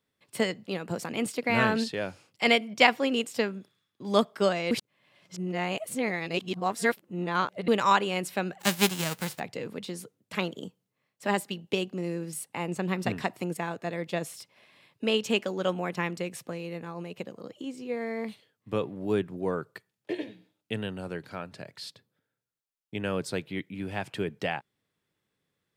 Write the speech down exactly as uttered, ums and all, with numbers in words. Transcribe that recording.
to, you know, post on Instagram. Nice, yeah. And it definitely needs to look good. Nicer and not to an audience from a video perspective, which is tiny. So it has to be big moves, and sometimes mm. I cut things out that are just may take a little more time to explain, and I'll make it a little easier. But would work in another context. You know, it's like you you have to adapt.